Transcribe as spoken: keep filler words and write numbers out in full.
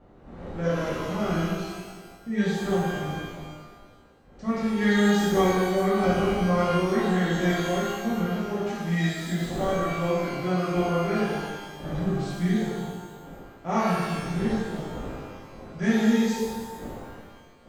that our mind is broken. Twenty years ago, Lord, I opened my Bible here again, white woman, Portuguese, whose father called it Dona Nova, and who was beautiful. I was beautiful. Then he